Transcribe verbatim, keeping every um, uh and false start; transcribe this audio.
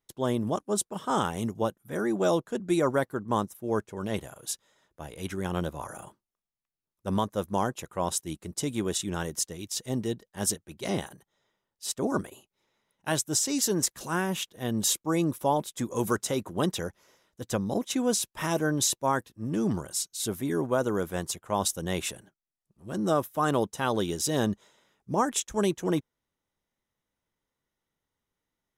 explain what was behind what very well could be a record month for tornadoes by Adriana Navarro. The month of March across the contiguous United States ended as it began, stormy. As the seasons clashed and spring fought to overtake winter, the tumultuous pattern sparked numerous severe weather events across the nation. When the final tally is in, March twenty twenty